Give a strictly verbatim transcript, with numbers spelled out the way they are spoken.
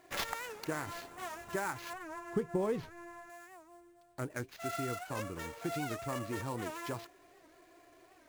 Gas! Gas! Quick, boys! An ecstasy of thundering, fitting the clumsy helmet just